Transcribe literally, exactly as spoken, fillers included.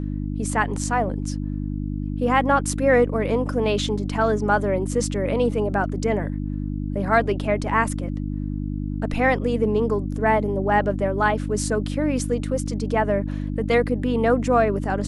He sat in silence. He had not spirit or inclination to tell his mother and sister anything about the dinner. They hardly cared to ask it. Apparently, the mingled thread in the web of their life was so curiously twisted together that there could be no joy without a